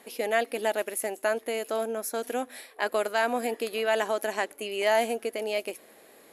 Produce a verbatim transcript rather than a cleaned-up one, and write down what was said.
regional, que es la representante de todos nosotros, acordamos en que yo iba a las otras actividades en que tenía que estar.